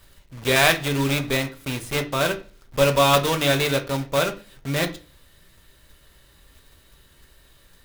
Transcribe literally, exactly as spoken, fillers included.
गैर जरूरी बैंक फीसें पर बर्बाद होने आह्ली रकम पर में